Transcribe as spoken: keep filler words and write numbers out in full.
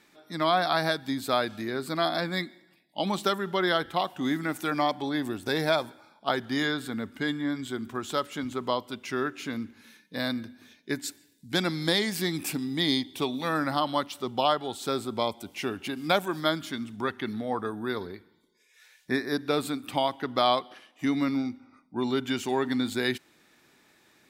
you know, I, I had these ideas, and I, I think almost everybody I talk to, even if they're not believers, they have ideas and opinions and perceptions about the church, and and it's been amazing to me to learn how much the Bible says about the church. It never mentions brick and mortar, really. It, it doesn't talk about human religious organization.